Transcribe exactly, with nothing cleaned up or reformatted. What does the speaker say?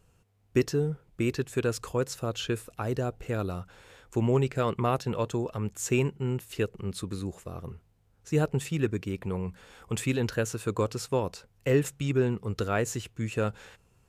Bitte betet für das Kreuzfahrtschiff Aida Perla, wo Monika und Martin Otto am zehnten vierten zu Besuch waren. Sie hatten viele Begegnungen und viel Interesse für Gottes Wort, elf Bibeln und dreißig Bücher